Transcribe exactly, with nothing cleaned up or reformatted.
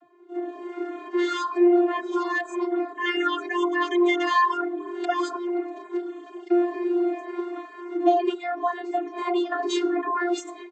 Maybe you're one of the many entrepreneurs